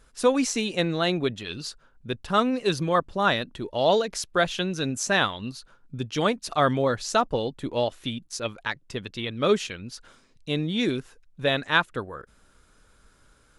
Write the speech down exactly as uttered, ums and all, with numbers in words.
So we see in languages, the tongue is more pliant to all expressions and sounds, the joints are more supple to all feats of activity and motions, in youth than afterward.